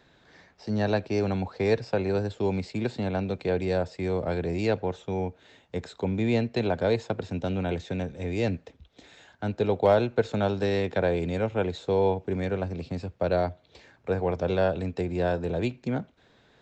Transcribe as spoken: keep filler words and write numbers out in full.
Señala que una mujer salió desde su domicilio señalando que habría sido agredida por su exconviviente en la cabeza, presentando una lesión evidente. Ante lo cual, personal de Carabineros realizó primero las diligencias para resguardar la, la integridad de la víctima.